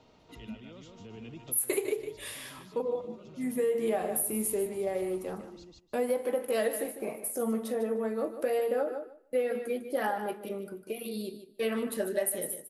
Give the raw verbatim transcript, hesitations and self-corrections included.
Sí. Oh, sí sería, sí sería ella. Oye, pero te voy a decir que estuvo muy chévere el juego, pero creo que ya me tengo que ir. Pero muchas gracias.